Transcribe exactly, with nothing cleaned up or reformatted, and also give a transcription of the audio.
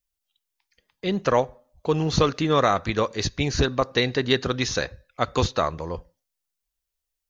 Entrò con un saltino rapido e spinse il battente dietro di sé, accostandolo.